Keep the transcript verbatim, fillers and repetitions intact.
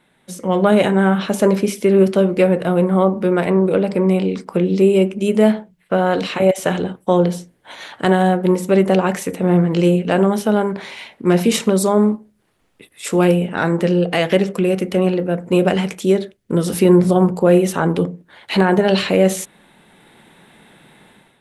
بس والله انا حاسه ان في ستيريوتايب جامد قوي، ان هو بما ان بيقولك ان الكليه جديده فالحياه سهله خالص. انا بالنسبه لي ده العكس تماما. ليه؟ لانه مثلا ما فيش نظام شويه عند ال- غير الكليات التانية اللي مبنيه بقالها كتير، نظ- في نظام كويس عندهم. احنا عندنا الحياه